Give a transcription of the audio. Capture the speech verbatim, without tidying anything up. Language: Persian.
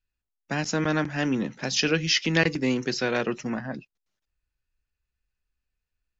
بحث منم همینه. پس چرا هیچکی ندیده این پسره رو تو محل؟